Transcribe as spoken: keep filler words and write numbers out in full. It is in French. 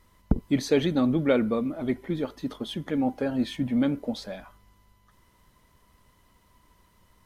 Il s'agit d'un double album avec plusieurs titres supplémentaires issus du même concert.